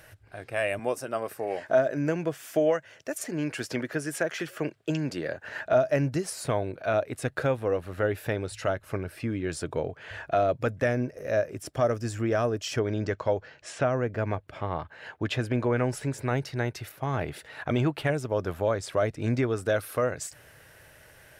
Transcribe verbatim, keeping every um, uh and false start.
Okay, and what's at number four? Uh, number four, that's an interesting because it's actually from India. Uh, and this song, uh, it's a cover of a very famous track from a few years ago. Uh, but then uh, it's part of this reality show in India called Saregama, which has been going on since nineteen ninety-five. I mean, who cares about the voice, right? India was there first.